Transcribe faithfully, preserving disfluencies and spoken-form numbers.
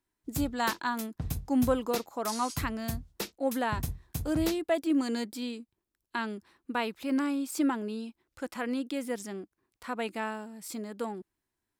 जेब्ला आं कुम्भलगढ़ खरंआव थाङो अब्ला ओरैबादि मोनो दि आं बायफ्लेनाय सिमांनि फोथारनि गेजेरजों थाबायगासिनो दं।